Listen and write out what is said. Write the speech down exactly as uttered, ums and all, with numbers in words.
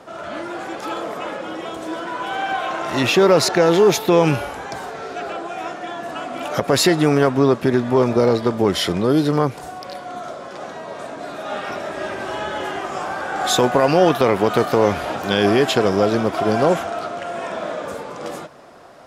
Еще раз скажу, что опасений у меня было перед боем гораздо больше. Но, видимо, соупромоутер вот этого вечера Владимир Хренов